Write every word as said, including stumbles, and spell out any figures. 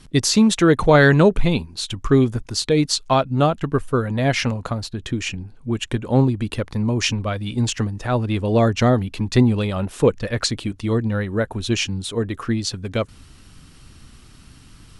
It seems to require no pains to prove that the states ought not to prefer a national constitution which could only be kept in motion by the instrumentality of a large army continually on foot to execute the ordinary requisitions or decrees of the government.